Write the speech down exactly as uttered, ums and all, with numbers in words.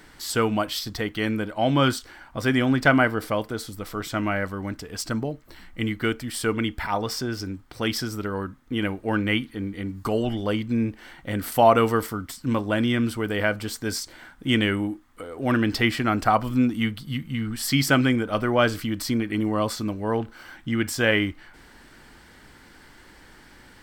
so much to take in that almost, I'll say the only time I ever felt this was the first time I ever went to Istanbul, and you go through so many palaces and places that are, you know, ornate and, and gold laden and fought over for millenniums, where they have just this, you know, ornamentation on top of them that you, you, you see something that otherwise, if you had seen it anywhere else in the world, you would say,